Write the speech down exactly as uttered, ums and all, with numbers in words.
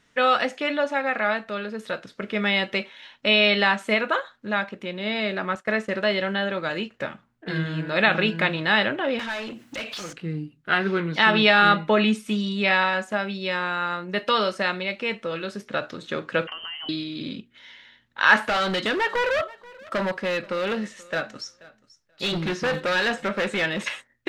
Pero es que los agarraba de todos los estratos, porque imagínate, eh, la cerda, la que tiene la máscara de cerda, ella era una drogadicta y no era rica Ah, ni nada, era una vieja ahí X. ok. Ah, bueno, sí, Había sí. policías, había de todo, o sea, mira que de todos los estratos, yo creo que y hasta donde yo me acuerdo, como que de todos los estratos, Sí, incluso de sí. todas las profesiones.